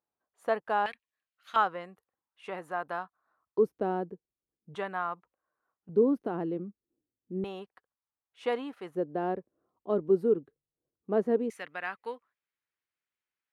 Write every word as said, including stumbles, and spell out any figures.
سرکار، خاوند، شہزادہ، استاد، جناب، دوست عالم، نیک، شریف عزت دار اور بزرگ مذہبی سربراہ کو